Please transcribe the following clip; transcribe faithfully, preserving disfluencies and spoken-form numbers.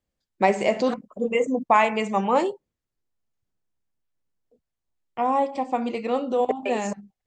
Mas é tudo do mesmo pai, mesma mãe? Ai, que a família é grandona.